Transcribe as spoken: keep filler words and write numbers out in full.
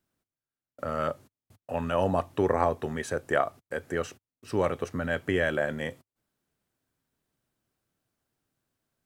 ö, on ne omat turhautumiset ja että jos suoritus menee pieleen, niin